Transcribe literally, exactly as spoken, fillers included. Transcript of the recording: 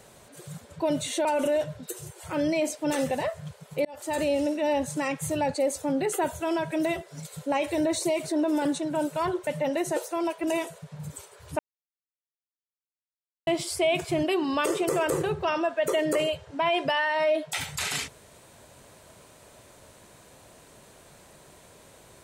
కొంచెం పౌడర్ అన్నీ వేసుకున్నాను కదా. ఇది ఒకసారి ఈవినింగ్ స్నాక్స్ ఇలా చేసుకోండి. సబ్స్క్రైబ్ నొక్కండి, లైక్ అండి, షేర్స్ ఉండి మనిషిని కాల్ పెట్టండి. సబ్స్క్రైబ్ నొక్కండి, షేర్స్ ఉండి మనిషిని అంటూ కామెంట్ పెట్టండి. Bye bye.